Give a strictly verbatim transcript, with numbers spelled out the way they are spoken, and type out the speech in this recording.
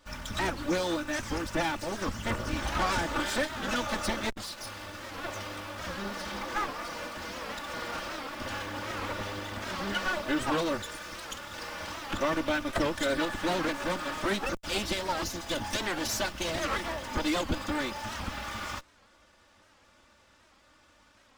at will in that first half, over fifty-five percent, and they'll continue. Here's Willer. Guarded by Makoka. He'll float it from the free throw. A J Lawson's defender to suck in for the open three.